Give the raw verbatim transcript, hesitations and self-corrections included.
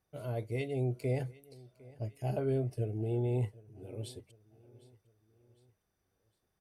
aquell en què acabe el termini de recepció.